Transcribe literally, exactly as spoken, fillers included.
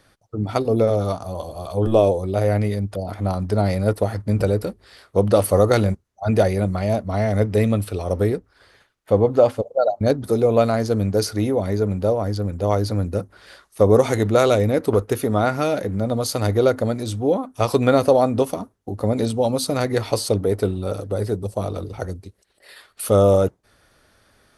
في المحل اقول لها اقول لها اقول لها يعني انت احنا عندنا عينات واحد اتنين تلاته، وابدا افرجها لان عندي عينات معايا معايا عينات دايما في العربيه. فببدا افرجها على العينات، بتقول لي والله انا عايزه من ده تلاته وعايزه من ده وعايزه من ده وعايزه من ده. فبروح اجيب لها العينات وبتفق معاها ان انا مثلا هاجي لها كمان اسبوع، هاخد منها طبعا دفعه، وكمان اسبوع مثلا هاجي احصل بقيه ال... بقيه الدفعه على الحاجات دي. ف